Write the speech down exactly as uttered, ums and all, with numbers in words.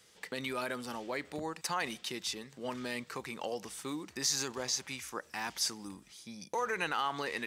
Menu items on a whiteboard, tiny kitchen, one man cooking all the food. This is a recipe for absolute heat. Ordered an omelet in a